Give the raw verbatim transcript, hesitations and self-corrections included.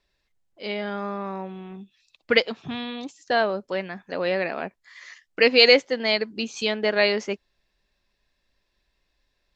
Eh, um, pre- mm, esta está buena, la voy a grabar. ¿Prefieres tener visión de rayos